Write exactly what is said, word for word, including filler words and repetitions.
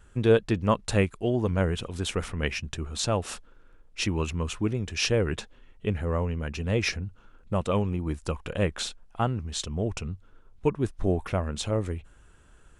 Linda did not take all the merit of this reformation to herself. She was most willing to share it, in her own imagination, not only with Doctor X and Mister Morton, but with poor Clarence Hervey.